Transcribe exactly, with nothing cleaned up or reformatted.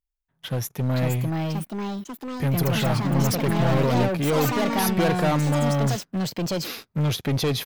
Și să te mai... Pentru așa, un aspect mai ironic. Eu sper că am... Nu știu prin ce... Nu știu prin ce